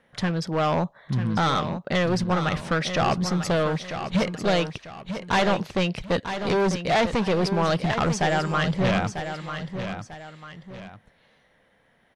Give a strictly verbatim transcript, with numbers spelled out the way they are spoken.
time as well. Mm-hmm. Um, and it was one of my first jobs, and so hit, like I don't think that it was. I think it was more like an out of sight, out of mind. Yeah. Out of sight, out of mind. Yeah.